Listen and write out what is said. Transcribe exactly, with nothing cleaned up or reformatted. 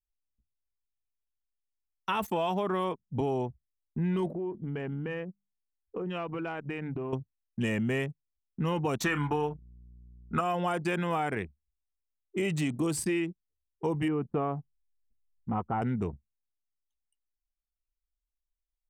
Afọ ọhụrụ bụ nnukwu mmemme onye ọbụla dị ndụ na-eme n'ụbọchị mbụ n'ọnwa Jenụwarị iji gosi obi ụtọ maka ndụ.